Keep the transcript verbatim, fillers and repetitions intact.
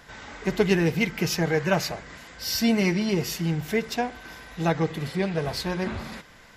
Esto quiere decir que se retrasa sine die, sin fecha, la construcción de la sede